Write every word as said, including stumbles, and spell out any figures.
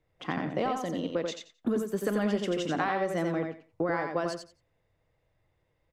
time if they also need, which was the similar situation that I was in where, where I was